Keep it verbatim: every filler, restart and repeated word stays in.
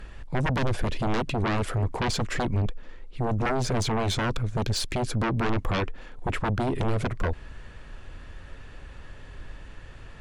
All the benefit he might derive from a course of treatment he would lose as a result of the disputes about Bonaparte, which would be inevitable.